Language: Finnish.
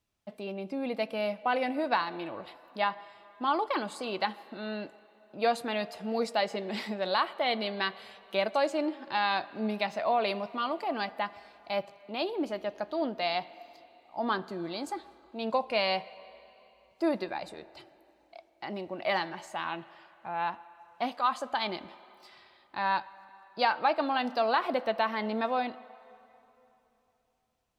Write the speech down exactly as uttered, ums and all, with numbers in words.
niin tyyli tekee paljon hyvää minulle. Ja mä oon lukenut siitä, mm, jos mä nyt muistaisin sen lähteen, niin mä kertoisin, ää, mikä se oli, mutta mä oon lukenut, että, että ne ihmiset, jotka tuntee oman tyylinsä, niin kokee tyytyväisyyttä niin kuin elämässään ää, ehkä astetta enemmän. Ää, ja vaikka mulla nyt on lähdettä tähän, niin mä voin